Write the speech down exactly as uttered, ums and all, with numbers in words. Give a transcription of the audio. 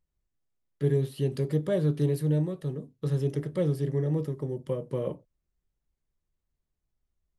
Pero siento que para eso tienes una moto, ¿no? O sea, siento que para eso sirve una moto, como para... Pa, pa-